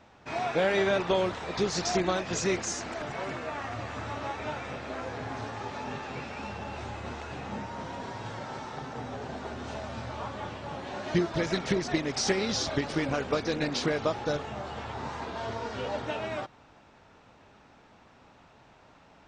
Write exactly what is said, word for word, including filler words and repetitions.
Very well bowled. two sixty-one for six. Few pleasantries being exchanged between Harbhajan and Shoaib Akhtar.